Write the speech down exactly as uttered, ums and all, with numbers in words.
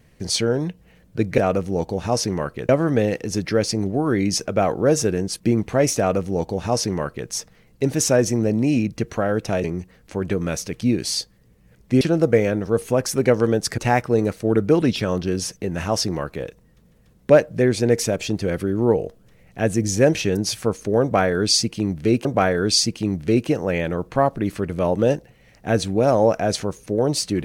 concern, the out of local housing market. The government is addressing worries about residents being priced out of local housing markets, emphasizing the need to prioritize for domestic use. The action of the ban reflects the government's tackling affordability challenges in the housing market. But there's an exception to every rule, as exemptions for foreign buyers seeking vacant buyers seeking vacant land or property for development, as well as for foreign students